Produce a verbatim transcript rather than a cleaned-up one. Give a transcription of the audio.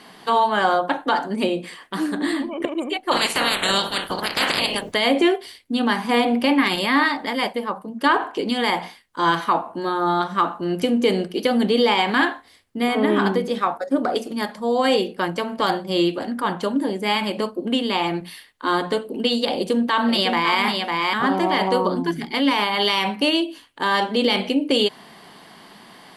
Cô mà bắt bệnh thì chứ không phải sao mà được, mình cũng phải có thể thực tế chứ. Nhưng mà hên cái này á đã là tôi học trung cấp, kiểu như là ờ, học ờ, học chương trình kiểu cho người đi làm á, nên nó họ tôi Ừ. chỉ học vào thứ bảy chủ nhật thôi, còn trong tuần thì vẫn còn trống thời gian thì tôi cũng đi làm. Ờ, tôi cũng đi dạy ở trung tâm Dạy nè trung tâm bà. nè bà. Đó, tức là tôi vẫn Ồ. có thể là làm cái ờ, đi làm kiếm tiền.